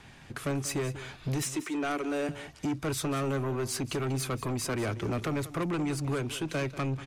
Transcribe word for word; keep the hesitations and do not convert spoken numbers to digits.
konsekwencje dyscyplinarne i personalne wobec kierownictwa komisariatu. Natomiast problem jest głębszy, tak jak pan